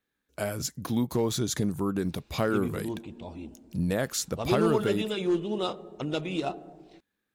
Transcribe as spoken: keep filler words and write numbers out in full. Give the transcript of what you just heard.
as glucose is converted into pyruvate. Next, the pyruvate